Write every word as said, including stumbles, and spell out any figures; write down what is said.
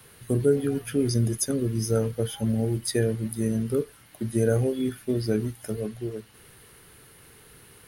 bikorwa by'ubucuruzi ndetse ngo bizafasha mu bukerarugendo kugera aho bifuza bitabagoye